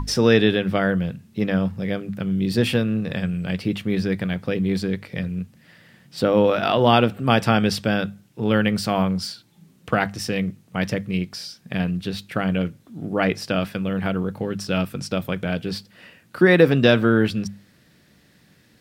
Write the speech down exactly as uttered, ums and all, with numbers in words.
isolated environment, you know, like I'm, I'm a musician and I teach music and I play music. And so a lot of my time is spent learning songs, practicing my techniques, and just trying to write stuff and learn how to record stuff and stuff like that. Just creative endeavors. And